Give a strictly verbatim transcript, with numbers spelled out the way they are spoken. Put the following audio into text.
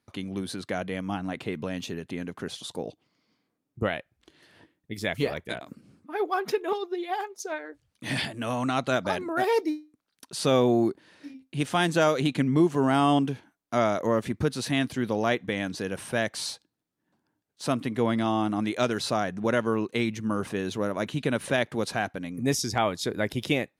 fucking lose his goddamn mind like Cate Blanchett at the end of Crystal Skull. Right. Exactly yeah. like that. Um, I want to know the answer. No, not that bad. I'm ready. So he finds out he can move around, uh, or if he puts his hand through the light bands, it affects something going on on the other side, whatever age Murph is, right? Like he can affect what's happening. And this is how it's like he can't